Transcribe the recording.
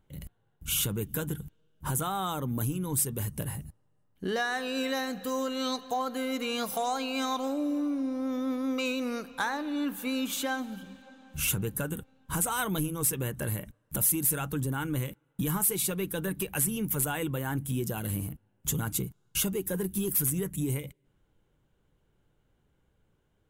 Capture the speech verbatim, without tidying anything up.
शब कद्र हजार महीनों से बेहतर है। लैलतुल क़द्र खैरुम मिन अल्फि शहर। शब कद्र हजार महीनों से बेहतर है। तफसीर सिरातुल जनान में है, यहाँ से शब कद्र के अजीम फजाइल बयान किए जा रहे हैं। चुनाचे शब कद्र की एक फजीलत यह है